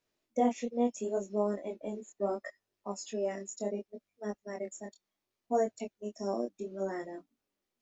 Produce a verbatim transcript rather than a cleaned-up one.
Definitely was born in Innsbruck, Austria and studied mathematics at Politecnico di Milano.